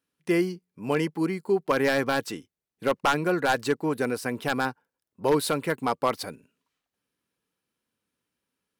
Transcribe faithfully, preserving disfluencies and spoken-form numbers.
त्यही मणिपुरीको पर्यायवाची र पाङ्गल राज्यको जनसङ्ख्यामा बहुसङ्ख्यकमा पर्छन्।